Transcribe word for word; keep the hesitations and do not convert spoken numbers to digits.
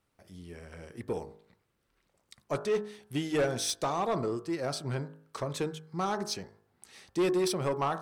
i, øh, i bogen. Og det vi øh, starter med, det er simpelthen content marketing. Det er det, som Help Marketing